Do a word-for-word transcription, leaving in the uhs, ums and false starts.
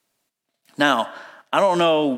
Now, I don't know